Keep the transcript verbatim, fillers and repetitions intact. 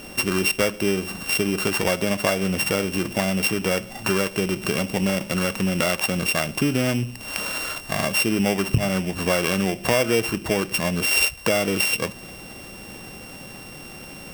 The respective city official identifies in the strategy or plan the city director to implement and recommend action assigned to them. Uh, City of Mobridge Planner will provide annual progress reports on the status of